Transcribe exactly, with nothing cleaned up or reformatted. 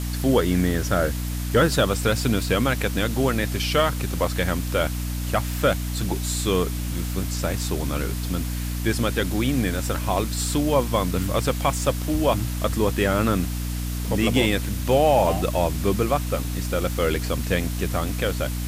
två in i så här. Jag är så jävla stressad nu så jag märker att när jag går ner till köket och bara ska hämta kaffe så, så du får inte säga sånar ut, men det är som att jag går in i nästan halvsovande. Mm. Alltså jag passar på mm. att låta hjärnan ligga i ett bad ja. av bubbelvatten istället för liksom tänka tankar och så här.